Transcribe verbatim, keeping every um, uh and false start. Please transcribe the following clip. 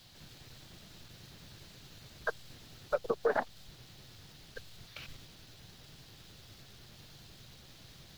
la propuesta.